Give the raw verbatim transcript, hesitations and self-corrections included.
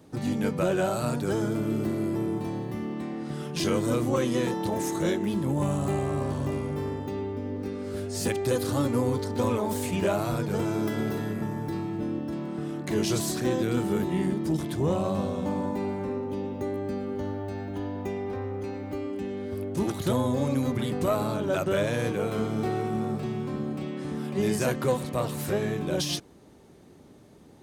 d'une balade, je revoyais ton fréminois. C'est peut-être un autre dans l'enfilade que je serais devenu pour toi. Pourtant on n'oublie pas la belle, les accords parfaits, la